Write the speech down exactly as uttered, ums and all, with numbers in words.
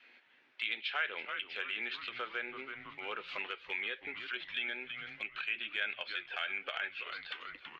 Die Entscheidung, Italienisch zu verwenden, wurde von reformierten Flüchtlingen und Predigern aus Italien beeinflusst.